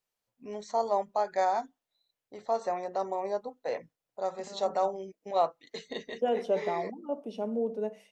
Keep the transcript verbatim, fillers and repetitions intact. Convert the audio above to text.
no salão pagar e fazer a unha da mão e a do pé, pra ver se já dá Ah, um um up. já já dá um up, já muda, né.